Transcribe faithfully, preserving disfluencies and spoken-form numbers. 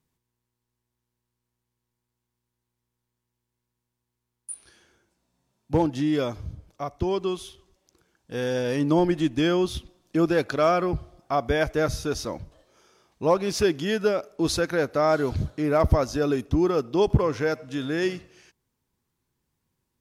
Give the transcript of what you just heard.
Bom dia a todos. É, em nome de Deus, eu declaro aberta essa sessão. Logo em seguida, o secretário irá fazer a leitura do projeto de lei